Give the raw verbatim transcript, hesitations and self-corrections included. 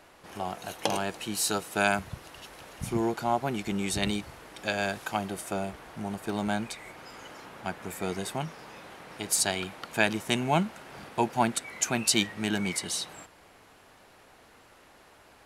apply, apply a piece of uh, fluorocarbon. You can use any uh, kind of uh, monofilament. I prefer this one. It's a fairly thin one, zero point two zero millimeters.